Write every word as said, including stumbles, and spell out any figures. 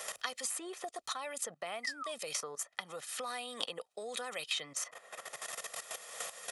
I perceived that the pirates abandoned their vessels and were flying in all directions.